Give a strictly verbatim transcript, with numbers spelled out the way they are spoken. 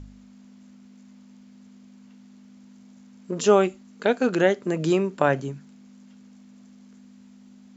джой как играть на геймпаде